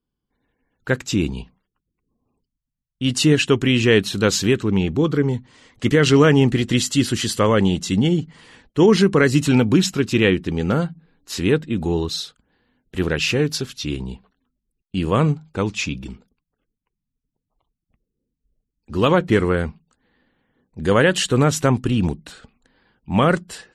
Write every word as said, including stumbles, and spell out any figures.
как тени. И те, что приезжают сюда светлыми и бодрыми, кипя желанием перетрясти существование теней, тоже поразительно быстро теряют имена, цвет и голос, превращаются в тени. Иван Колчигин. Глава первая. Говорят, что нас там примут. Март